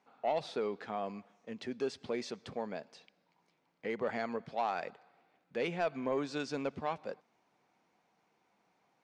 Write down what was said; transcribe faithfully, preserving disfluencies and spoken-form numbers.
also come into this place of torment?" Abraham replied, "They have Moses and the prophet."